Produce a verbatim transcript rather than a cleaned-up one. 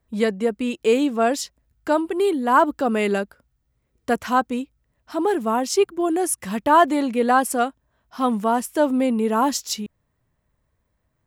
यद्यपि एहि वर्ष कम्पनी लाभ कमएलक तथापि हमर वार्षिक बोनस घटा देल गेलासँ हम वास्तवमे निराश छी।